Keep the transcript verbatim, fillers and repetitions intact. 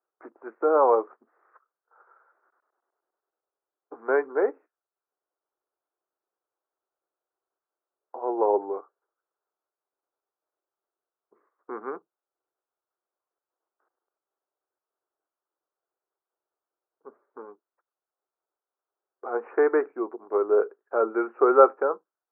Bitirsene ama. Ne ne? Allah Allah. Hı hı. Hı. Ben şey bekliyordum böyle yerleri söylerken.